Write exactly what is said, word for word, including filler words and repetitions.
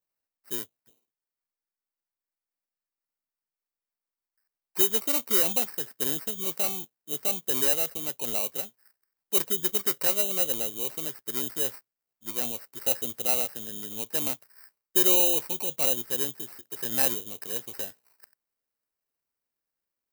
Sí. Yo yo creo que ambas experiencias no están no están peleadas una con la otra, porque yo creo que cada una de las dos son experiencias, digamos, quizás centradas en el mismo tema, pero son como para diferentes escenarios, ¿no crees? O sea,